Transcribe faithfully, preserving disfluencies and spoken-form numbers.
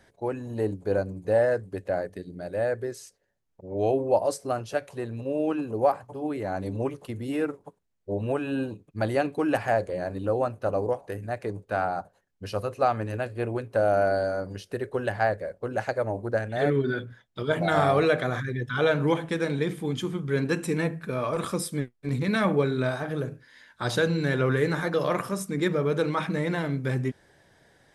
كل البراندات بتاعت الملابس. وهو اصلا شكل المول لوحده، يعني مول كبير ومول مليان كل حاجة. يعني اللي هو انت لو رحت هناك انت مش هتطلع من هناك غير وانت مشتري كل حاجة، كل حاجة موجودة هناك. حلو ده. طب ف احنا هقول لك على حاجة، تعالى نروح كده نلف ونشوف البراندات هناك ارخص من هنا ولا اغلى، عشان لو لقينا حاجة ارخص نجيبها بدل ما احنا هنا مبهدلين.